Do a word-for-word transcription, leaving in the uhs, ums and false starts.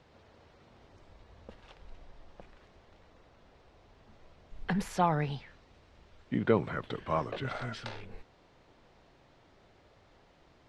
I'm sorry. You don't have to apologize.